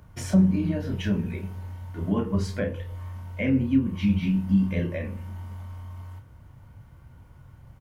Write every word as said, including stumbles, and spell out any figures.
In some areas of Germany, the word was spelled M U G G E L N.